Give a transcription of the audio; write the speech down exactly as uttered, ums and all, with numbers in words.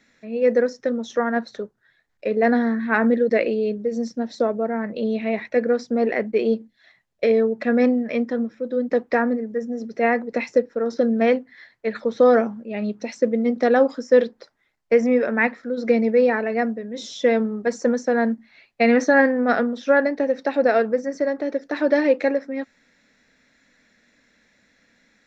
هي دراسة المشروع نفسه اللي انا هعمله ده ايه، البيزنس نفسه عبارة عن ايه، هيحتاج راس مال قد ايه. إيه، وكمان انت المفروض وانت بتعمل البيزنس بتاعك بتحسب في راس المال الخسارة، يعني بتحسب ان انت لو خسرت لازم يبقى معاك فلوس جانبية على جنب، مش بس مثلا يعني مثلا الم- المشروع اللي انت هتفتحه ده او البيزنس اللي انت هتفتحه ده هيكلف مية